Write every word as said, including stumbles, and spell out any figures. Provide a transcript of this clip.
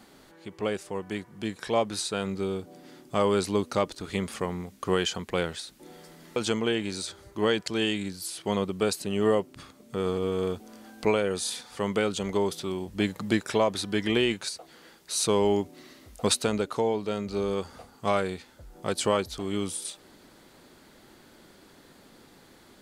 He played for big big clubs, and uh, I always look up to him from Croatian players. Belgium league is a great league. It's one of the best in Europe. Uh, players from Belgium goes to big big clubs, big leagues. So Ostende called, and uh, I I try to use